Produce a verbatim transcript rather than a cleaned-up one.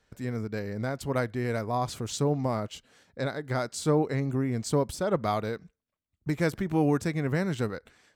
at the end of the day. And that's what I did. I lost for so much, and I got so angry and so upset about it because people were taking advantage of it.